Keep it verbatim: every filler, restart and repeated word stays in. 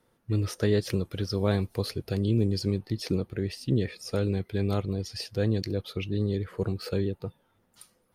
Мы настоятельно призываем после Танина незамедлительно провести неофициальное пленарное заседание для обсуждения реформы Совета.